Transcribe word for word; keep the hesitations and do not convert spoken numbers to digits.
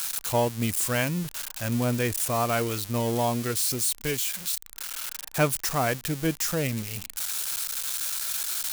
called me friend, and when they thought I was no longer suspicious, have tried to betray me.